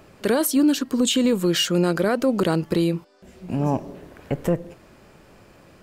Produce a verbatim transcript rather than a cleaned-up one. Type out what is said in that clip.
Раз юноши получили высшую награду Гран-при. Ну, это